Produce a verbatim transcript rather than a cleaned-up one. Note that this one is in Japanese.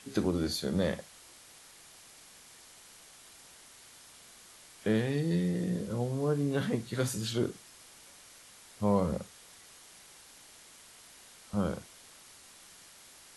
ってことですよね。ええー、あんまりない気がする。はい。はい。